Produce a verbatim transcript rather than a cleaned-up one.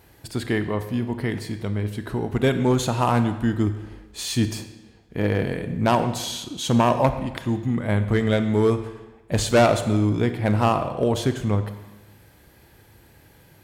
mesterskaber og fire pokaltitler med F C K, og på den måde så har han jo bygget sit øh, navn så meget op i klubben, at han på en eller anden måde er svær at smide ud, ikke? Han har over seks hundrede